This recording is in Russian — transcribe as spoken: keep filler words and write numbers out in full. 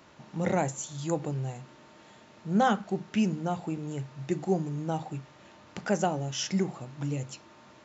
Мразь ебаная. На, купи нахуй мне, бегом нахуй. Показала шлюха, блядь.